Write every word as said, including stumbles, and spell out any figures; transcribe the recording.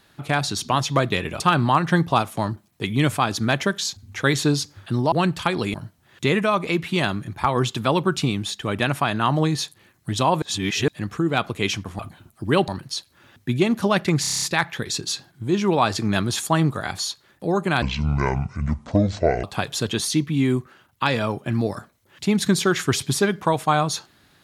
Podcast is sponsored by Datadog, a time monitoring platform that unifies metrics, traces, and log one tightly. Datadog A P M empowers developer teams to identify anomalies, resolve issues, and improve application performance. A real performance. Begin collecting stack traces, visualizing them as flame graphs, organizing them into profile types such as C P U, I O, and more. Teams can search for specific profiles,